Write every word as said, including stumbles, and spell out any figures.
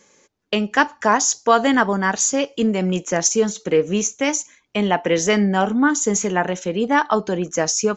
En cap cas poden abonar-se indemnitzacions previstes en la present norma sense la referida autorització prèvia.